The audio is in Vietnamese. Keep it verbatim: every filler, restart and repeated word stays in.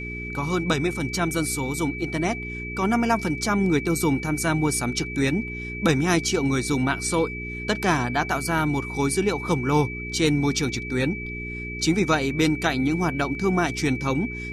Có hơn bảy mươi phần trăm dân số dùng Internet, có năm mươi lăm phần trăm người tiêu dùng tham gia mua sắm trực tuyến, bảy mươi hai triệu người dùng mạng xã hội. Tất cả đã tạo ra một khối dữ liệu khổng lồ trên môi trường trực tuyến. Chính vì vậy, bên cạnh những hoạt động thương mại truyền thống